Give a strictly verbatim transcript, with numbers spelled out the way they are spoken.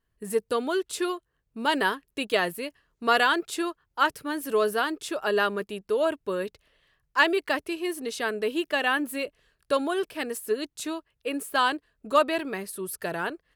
زِ توٚمُل چھُ مَنَع تِکیٛازِ مَران چھُ اَتھ منٛز روزان چھُ علامتی طور پٲٹھۍ اَمہِ کَتھِ ہٕنٛز نشاندہی کران زِ توٚمُل کھٮ۪نہٕ سۭتۍ چھُ اِنسان گۄبٮ۪ر محسوٗس کران۔